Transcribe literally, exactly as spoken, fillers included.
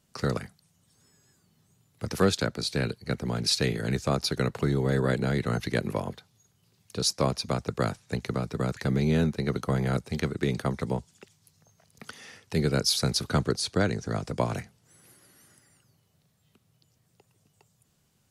clearly. But the first step is to get the mind to stay here. Any thoughts that are going to pull you away right now, you don't have to get involved. Just thoughts about the breath. Think about the breath coming in, think of it going out, think of it being comfortable. Think of that sense of comfort spreading throughout the body.